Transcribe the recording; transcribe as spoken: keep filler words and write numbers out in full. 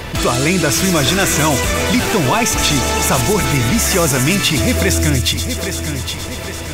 Além da sua imaginação, Lipton Ice Tea, sabor deliciosamente refrescante. refrescante.